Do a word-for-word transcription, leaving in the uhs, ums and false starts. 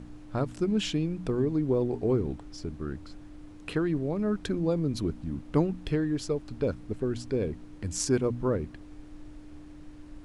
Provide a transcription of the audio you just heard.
"Have the machine thoroughly well oiled," said Briggs. "Carry one or two lemons with you. Don't tear yourself to death the first day. And sit upright."